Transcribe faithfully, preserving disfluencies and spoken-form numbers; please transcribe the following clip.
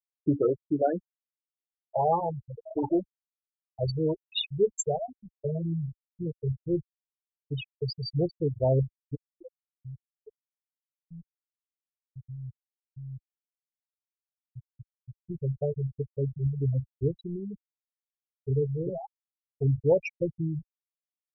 Die Welt vielleicht. Ah, okay. Also ich würde sagen, ähm, hier konkret, ich, das ist lustig, weil ich das halt in der Zeit, wenn du halt nehmen oder so, und dort sprechen